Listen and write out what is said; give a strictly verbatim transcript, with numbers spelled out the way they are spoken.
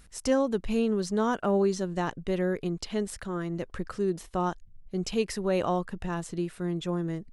Still, the pain was not always of that bitter, intense kind that precludes thought and takes away all capacity for enjoyment.